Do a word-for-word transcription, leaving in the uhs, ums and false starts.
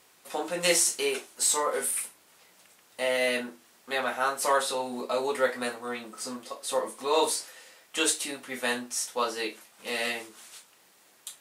Pumping this, it sort of um, made my hands sore, so I would recommend wearing some t sort of gloves just to prevent, was it, um,